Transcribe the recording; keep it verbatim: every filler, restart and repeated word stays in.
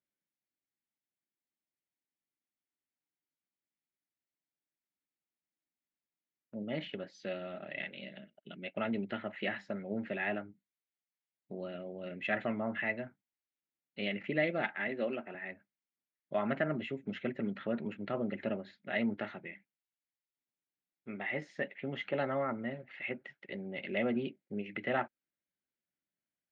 ماشي، بس آه، يعني آه، لما يكون عندي منتخب فيه أحسن نجوم في العالم و- ومش عارف أعمل معاهم حاجة. يعني في لعيبة، عايز أقول لك على حاجة. وعامة أنا بشوف مشكلة المنتخبات، ومش منتخب إنجلترا بس، ده أي منتخب يعني. بحس في مشكلة نوعا ما في حتة إن اللعيبة دي مش بتلعب.